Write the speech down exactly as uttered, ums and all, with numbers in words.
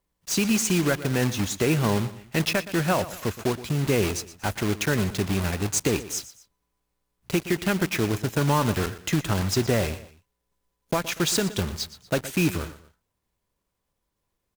C D C recommends you stay home and check your health for fourteen days after returning to the United States. Take your temperature with a thermometer two times a day. Watch for symptoms like fever,